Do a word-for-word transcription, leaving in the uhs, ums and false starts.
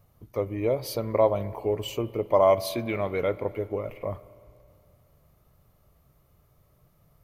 Tuttavia, sembrava in corso il prepararsi di una vera e propria guerra.